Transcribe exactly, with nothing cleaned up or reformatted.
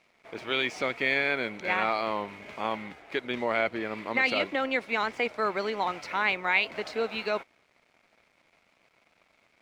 it's really sunk in, and, yeah. and I, um, I'm getting to be more happy, and I'm, I'm now, excited. Now, you've known your fiance for a really long time, right? The two of you go